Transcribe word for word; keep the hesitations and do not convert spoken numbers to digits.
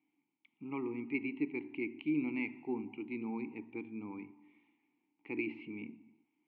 Non lo impedite perché chi non è contro di noi è per noi. Carissimi,